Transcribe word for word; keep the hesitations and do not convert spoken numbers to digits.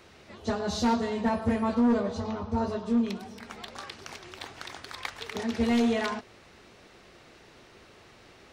ci ha lasciato in età prematura, facciamo un applauso a Giuni, che anche lei era